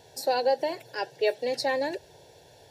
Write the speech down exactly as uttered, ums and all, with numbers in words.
स्वागत है आपके अपने चैनल